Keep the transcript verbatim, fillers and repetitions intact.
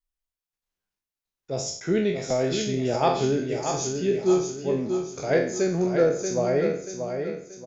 Das Königreich Neapel existierte von dreizehnhundertzwei